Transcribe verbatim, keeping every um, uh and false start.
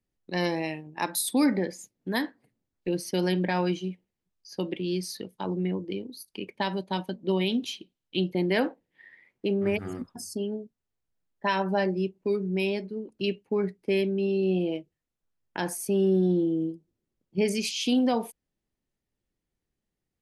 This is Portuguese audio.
é, absurdas, né? Eu, se eu lembrar hoje sobre isso, eu falo, meu Deus, o que que tava? Eu tava doente, entendeu? E mesmo Uhum. assim, tava ali por medo e por ter me, assim, resistindo ao